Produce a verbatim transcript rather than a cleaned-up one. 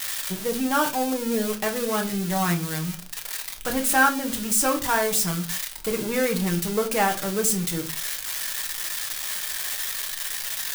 that he not only knew everyone in the drawing-room, but had found them to be so tiresome that it wearied him to look at or listen to.